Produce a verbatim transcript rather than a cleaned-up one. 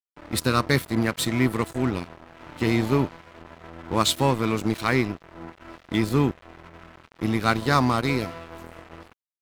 Ύστερα πέφτει μια ψηλή βροχούλα και ιδού ο ασφόδελος Μιχαήλ, ιδού η λιγαριά Μαρία.